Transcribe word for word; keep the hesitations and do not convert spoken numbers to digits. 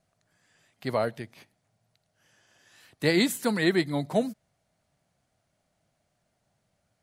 Gewaltig. Der ist zum Ewigen und kommt